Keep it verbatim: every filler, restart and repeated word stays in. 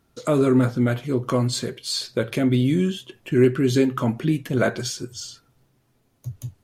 other mathematical concepts that can be used to represent complete lattices.